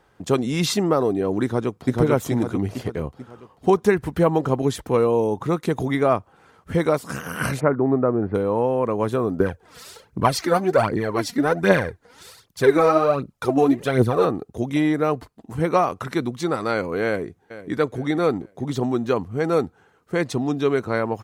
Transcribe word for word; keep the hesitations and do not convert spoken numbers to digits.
전 이십만 원이요. 우리 가족 뷔페 갈 수 있는 금액이에요. 호텔 뷔페 한번 가보고 싶어요. 그렇게 고기가 회가 살살 녹는다면서요. 라고 하셨는데 맛있긴 합니다. 예, 맛있긴 한데 제가 가본 입장에서는 고기랑 회가 그렇게 녹진 않아요. 예. 일단 고기는 고기 전문점, 회는 회 전문점에 가야만